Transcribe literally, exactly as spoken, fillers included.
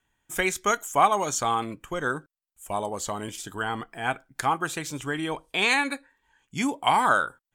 Facebook, follow us on Twitter, follow us on Instagram at Conversations Radio, and you are